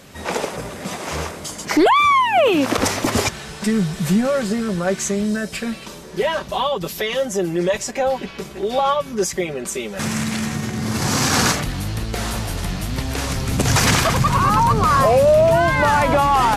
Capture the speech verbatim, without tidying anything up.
Yay! Do viewers even like seeing that trick? Yeah. Oh, the fans in New Mexico love the Screaming Seaman. Oh my, oh my God!